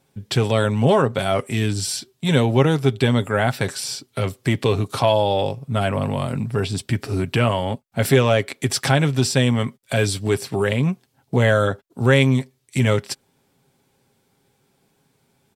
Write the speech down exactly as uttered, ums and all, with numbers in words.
to learn more about is, you know, what are the demographics of people who call nine one one versus people who don't? I feel like it's kind of the same as with Ring, where Ring, you know,